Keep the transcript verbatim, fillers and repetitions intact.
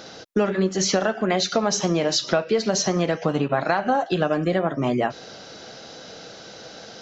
L'organització reconeix com a senyeres pròpies la senyera quadribarrada i la bandera vermella.